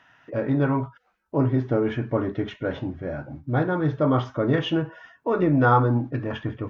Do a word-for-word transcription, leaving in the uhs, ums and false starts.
Erinnerung und historische Politik sprechen werden. Mein Name ist Tomasz Konieczny und im Namen der Stiftung